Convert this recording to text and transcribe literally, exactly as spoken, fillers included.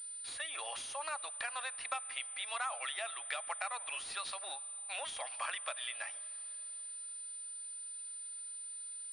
ସେଇ ଅସନା ଦୋକାନରେ ଥିବା ଫିମ୍ପି ମରା ଅଳିଆ ଲୁଗାପଟାର ଦୃଶ୍ୟ ସବୁ ମୁଁ ସମ୍ଭାଳି ପାରିଲି ନାହିଁ।